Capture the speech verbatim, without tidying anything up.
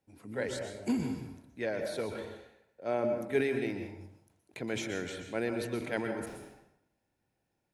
From Great. Yeah, so um, good evening, commissioners. My name is Luke Emery with